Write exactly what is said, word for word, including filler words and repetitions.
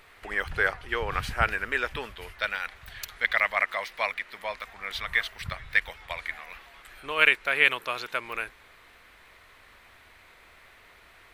Kaupunginjohtaja Joonas Hänninen, millä tuntuu tänään Vekara-Varkaus palkittu valtakunnallisella keskusta-tekopalkinnolla? No erittäin hienoltahan se tämmöinen